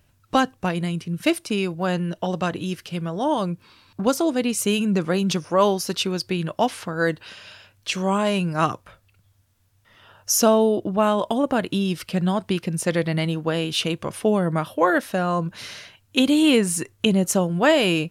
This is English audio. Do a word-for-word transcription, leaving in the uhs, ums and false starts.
But by nineteen fifty, when All About Eve came along, was already seeing the range of roles that she was being offered drying up. So while All About Eve cannot be considered in any way, shape or form a horror film, it is, in its own way,